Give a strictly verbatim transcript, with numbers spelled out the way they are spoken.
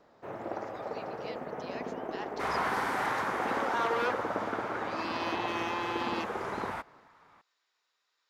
We begin with the actual baptism. New hour.